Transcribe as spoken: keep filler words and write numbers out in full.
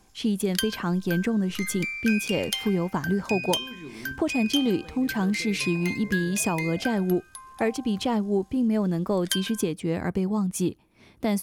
是一件非常严重的事情，并且负有法律后果。破产之旅通常是始于一笔小额债务，而这笔债务并没有能够及时解决而被忘记，但